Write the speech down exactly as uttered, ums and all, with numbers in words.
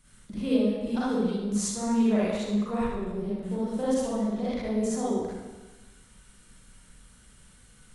Here, the other mutants sprang erect and grappled with him before the first one had let go his hold.